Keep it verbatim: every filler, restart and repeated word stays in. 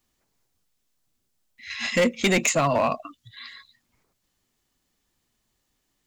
え、秀樹さんは？